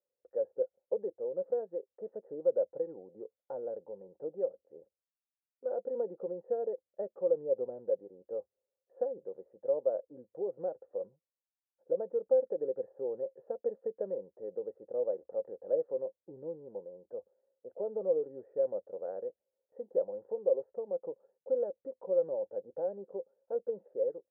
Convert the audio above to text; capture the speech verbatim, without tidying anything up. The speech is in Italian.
ho detto una frase che faceva da preludio all'argomento di oggi. Ma prima di cominciare, ecco la mia domanda di rito. Sai dove si trova il tuo smartphone? La maggior parte delle persone sa perfettamente dove si trova il proprio telefono in ogni momento e quando non lo riusciamo a trovare, sentiamo in fondo allo stomaco quella piccola nota di panico al pensiero